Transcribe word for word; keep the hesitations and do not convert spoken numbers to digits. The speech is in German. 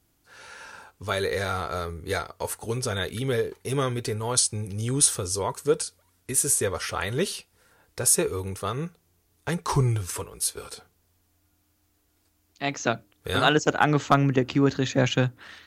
weil er ähm, ja aufgrund seiner E-Mail immer mit den neuesten News versorgt wird, ist es sehr wahrscheinlich, dass er irgendwann ein Kunde von uns wird. Exakt. Ja? Und alles hat angefangen mit der Keyword-Recherche